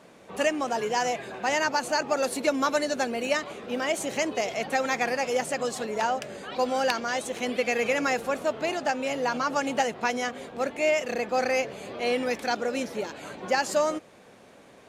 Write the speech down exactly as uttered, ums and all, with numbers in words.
Tres modalidades, vayan a pasar por los sitios más bonitos de Almería y más exigentes. Esta es una carrera que ya se ha consolidado como la más exigente, que requiere más esfuerzo, pero también la más bonita de España, porque recorre eh, nuestra provincia. Ya son